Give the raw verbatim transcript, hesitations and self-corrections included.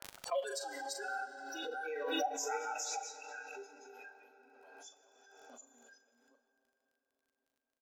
Other times that the appeal of that phrase